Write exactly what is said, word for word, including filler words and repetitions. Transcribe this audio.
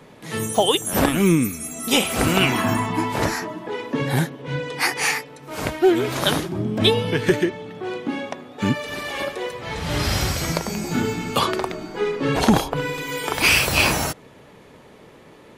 호이. 음. 예. 음. 음. 음? 아. 호.